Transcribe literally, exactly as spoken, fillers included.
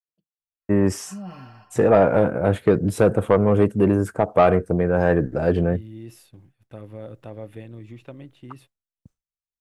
Eles, sei lá, a- acho que de certa forma é um jeito deles escaparem também da realidade, né? Isso, eu tava, eu tava vendo justamente isso.